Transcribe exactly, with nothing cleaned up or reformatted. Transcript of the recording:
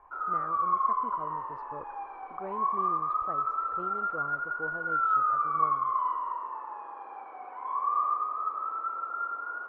Now, in the second column of this book, the grain of meaning was placed, clean and dry, before her ladyship every morning.